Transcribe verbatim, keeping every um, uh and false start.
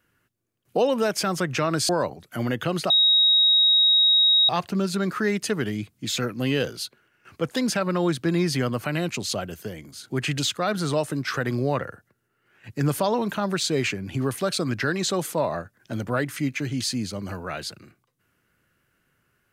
All of that sounds like John is world, and when it comes to optimism and creativity, he certainly is. But things haven't always been easy on the financial side of things, which he describes as often treading water. In the following conversation, he reflects on the journey so far and the bright future he sees on the horizon.